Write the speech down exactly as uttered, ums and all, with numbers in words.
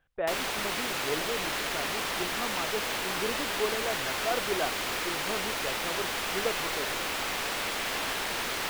पॅरिसमधील रेल्वे निरीक्षकांनी जेव्हा माझ्या इंग्रजीत बोलायला नकार दिला तेव्हा मी त्याच्यावर चिडत होतो.